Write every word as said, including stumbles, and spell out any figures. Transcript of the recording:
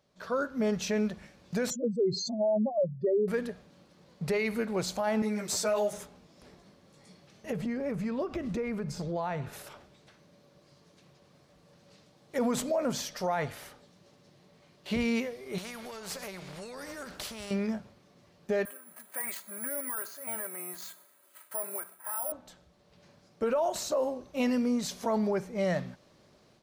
Kurt mentioned this was a psalm of David. David was finding himself. If you, if you look at David's life, it was one of strife. He, he was a warrior king that faced numerous enemies from without, but also enemies from within.